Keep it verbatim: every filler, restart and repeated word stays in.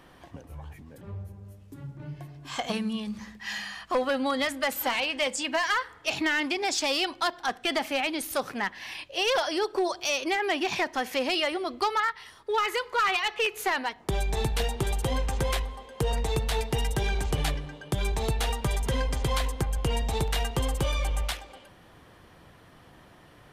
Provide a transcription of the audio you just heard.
امين. وبالمناسبة السعيدة دي بقى احنا عندنا شاي مقطقط كده في عين السخنة، ايه رأيكم اه نعمل يحيى ترفيهية يوم الجمعة واعزمكم على أكلة سمك؟